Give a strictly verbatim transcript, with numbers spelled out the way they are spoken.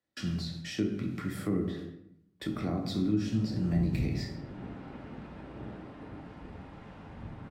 should be preferred to cloud solutions in many cases.